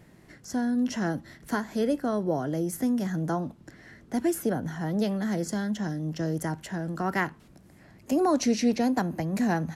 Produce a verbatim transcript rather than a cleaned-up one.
商場發起呢個和理聲嘅行動，大批市民響應咧喺商場聚集唱歌㗎。警務處處長鄧炳強